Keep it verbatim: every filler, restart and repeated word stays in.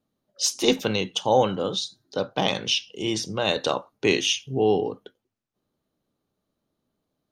Stephanie told us the bench is made of beech wood.